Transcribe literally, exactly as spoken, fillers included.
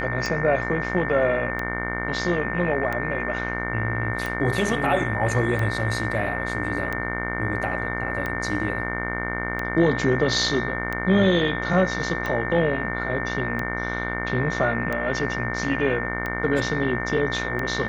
可能现在恢复的不是那么完美吧。嗯，我听说打羽毛球也很伤膝盖啊，是不是这样的？如果打的打得很激烈的，我觉得是的，因为它其实跑动还挺频繁的，而且挺激烈的，特别是你接球的时候。